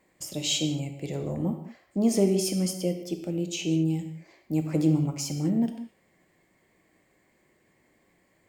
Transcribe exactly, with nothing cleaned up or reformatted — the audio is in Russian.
сращения перелома, вне зависимости от типа лечения, необходимо максимально